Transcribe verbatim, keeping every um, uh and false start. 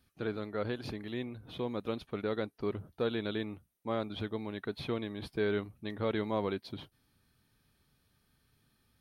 Partnerid on ka Helsingi linn, Soome transpordiagentuur, Tallinna linn, Majandus- ja Kommunikatsiooniministeerium ning Harju maavalitsus.